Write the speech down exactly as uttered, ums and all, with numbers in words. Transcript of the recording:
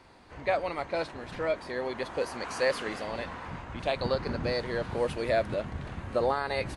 I've got one of my customers' trucks here. We just put some accessories on it. If you take a look in the bed here, of course, we have the, the Line X